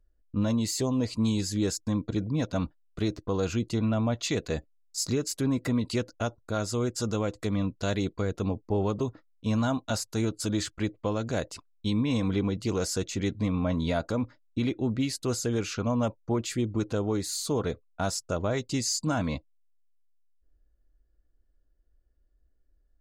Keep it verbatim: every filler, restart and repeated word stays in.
нанесенных неизвестным предметом, предположительно мачете. Следственный комитет отказывается давать комментарии по этому поводу, и нам остается лишь предполагать, имеем ли мы дело с очередным маньяком или убийство совершено на почве бытовой ссоры. Оставайтесь с нами.